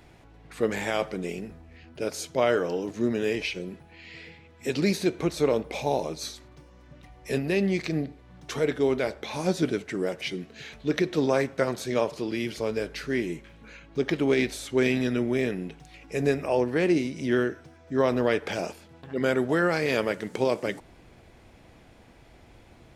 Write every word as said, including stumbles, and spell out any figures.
from happening, that spiral of rumination, at least it puts it on pause. And then you can try to go in that positive direction. Look at the light bouncing off the leaves on that tree. Look at the way it's swaying in the wind. And then already you're you're on the right path. No matter where I am, I can pull out my